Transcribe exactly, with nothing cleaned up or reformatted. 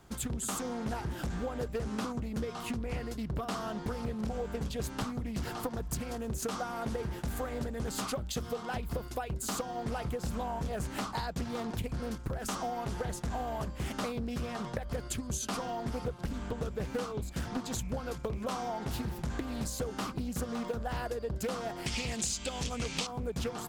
too soon. Not one of them moody, make humanity bond, bringing more than just beauty from a tannin salon. They framing in a structure for life, a fight song, like as long as Abby and Caitlin press on, rest on. Amy and Becca too strong, we're the people of the hills, we just wanna belong. Keith B so easily the ladder to dare, hands stung on the wrong of Joe